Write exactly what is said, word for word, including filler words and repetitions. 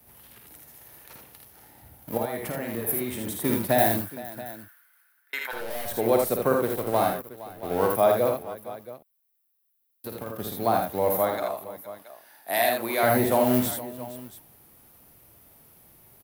While you're turning to Ephesians two ten, people ask, well, what's the purpose of life? Glorify God. The purpose of life, glorify God. And we are His own